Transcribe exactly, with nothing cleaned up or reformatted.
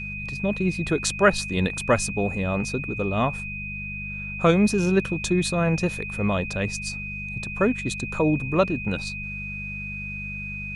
"It is not easy to express the inexpressible," he answered with a laugh. "Holmes is a little too scientific for my tastes. It approaches to cold-bloodedness."